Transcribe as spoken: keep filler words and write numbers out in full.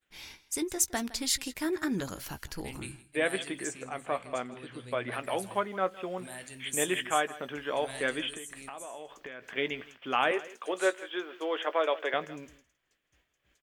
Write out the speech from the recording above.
Sind es beim Tischkickern andere Faktoren? Sehr wichtig ist einfach beim Tischfußball die Hand-Augen-Koordination. Schnelligkeit ist natürlich auch sehr wichtig, aber auch der Trainingsfleiß. Grundsätzlich ist es so, ich habe halt auf der ganzen